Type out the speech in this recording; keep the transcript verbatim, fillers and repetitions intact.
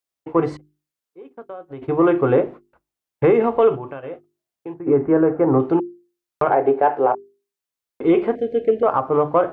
কৰিছে। এই ক্ষেত্ৰত দেখিবলৈ গ'লে সেইসকল ভোটাৰে কিন্তু এতিয়ালৈকে নতুন আইডি কাৰ্ড লাভ, এই ক্ষেত্ৰতো কিন্তু আপোনালোকৰ